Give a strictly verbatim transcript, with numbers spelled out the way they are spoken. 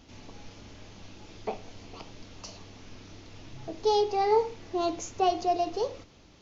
ওকে, চলো নেক্সট টাই চলে যাই।